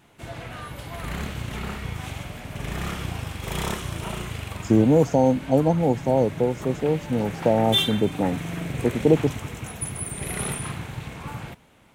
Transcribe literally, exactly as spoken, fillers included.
Sí, me gustaban, además me gustaba de todos esos, me gustaba Simple Plan, porque creo que